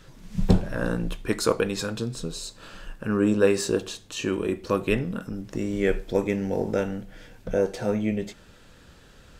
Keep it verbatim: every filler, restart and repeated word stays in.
and picks up any sentences and relays it to a plugin, and the uh, plugin will then uh, tell Unity